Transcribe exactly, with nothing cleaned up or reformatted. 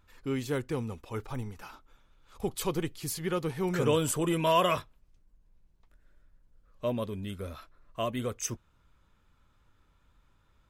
의지할 데 없는 벌판입니다. 혹 저들이 기습이라도 해오면... 그런 소리 마라. 아마도 네가 아비가 죽...